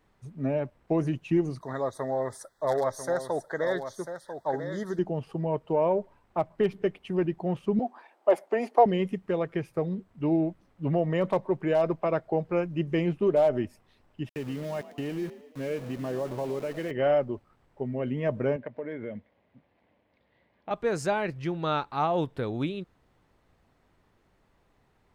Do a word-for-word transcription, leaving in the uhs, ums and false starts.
né, positivos com relação ao, ao acesso ao crédito, ao, acesso ao, crédito, ao nível de consumo atual, a perspectiva de consumo, mas principalmente pela questão do, do momento apropriado para a compra de bens duráveis, que seriam aqueles, né, de maior valor agregado, como a linha branca, por exemplo. Apesar de uma alta, o índice